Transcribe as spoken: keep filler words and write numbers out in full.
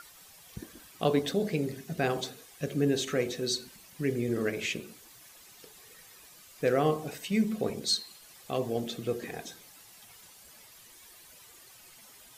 I'll be talking about administrators' remuneration. There are a few points I'll want to look at.